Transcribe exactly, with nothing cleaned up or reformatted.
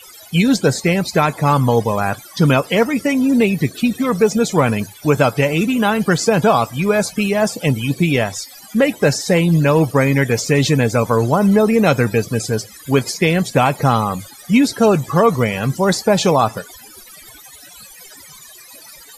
Use the Stamps dot com mobile app to mail everything you need to keep your business running with up to eighty-nine percent off U S P S and U P S. Make the same no-brainer decision as over one million other businesses with Stamps dot com. Use code PROGRAM for a special offer.